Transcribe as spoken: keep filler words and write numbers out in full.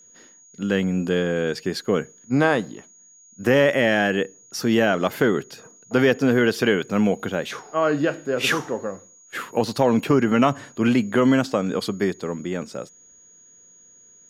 längdskridskor. Nej. Det är så jävla fult. Då vet du hur det ser ut när de åker så här. Ja, jätte, jättefort åker de. Och så tar de kurvorna, då ligger de nästan och så byter de ben så här.